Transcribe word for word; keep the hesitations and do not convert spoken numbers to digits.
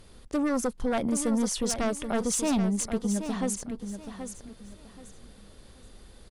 The rules of politeness in this respect are the same in speaking of the husband.